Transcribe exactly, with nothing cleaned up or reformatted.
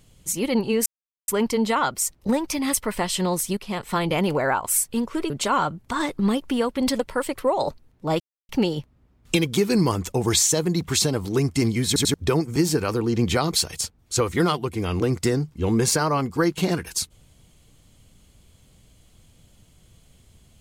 you didn't use LinkedIn Jobs. LinkedIn has professionals you can't find anywhere else, including a job, but might be open to the perfect role, like me. In a given month, over seventy percent of LinkedIn users don't visit other leading job sites. So if you're not looking on LinkedIn, you'll miss out on great candidates.